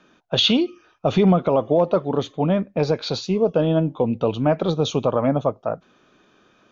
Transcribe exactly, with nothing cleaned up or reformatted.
Així, afirma que la quota corresponent és excessiva tenint en compte els metres de soterrament afectats.